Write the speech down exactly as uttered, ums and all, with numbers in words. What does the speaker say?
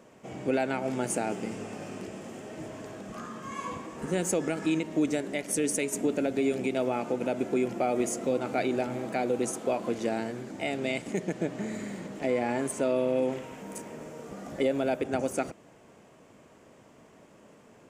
Wala na akong masabi. Sobrang init po dyan. Exercise po talaga yung ginawa ko. Grabe po yung pawis ko. Nakailang calories po ako dyan. Eme. Ayan. So, ayan, malapit na ako sa